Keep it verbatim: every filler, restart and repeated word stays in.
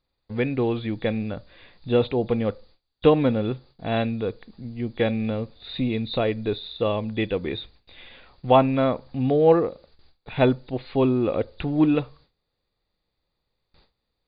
Windows, you can just open your terminal and you can uh, see inside this um, database. One uh, more helpful uh, tool